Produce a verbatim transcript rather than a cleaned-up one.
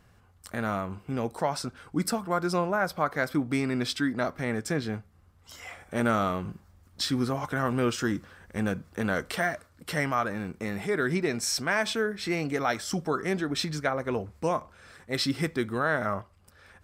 And, um, you know, crossing, we talked about this on the last podcast, people being in the street, not paying attention. Yeah. And um, she was walking down Middle Street, and a, and a cat came out and, and hit her. He didn't smash her. She didn't get, like, super injured, but she just got, like, a little bump. And she hit the ground.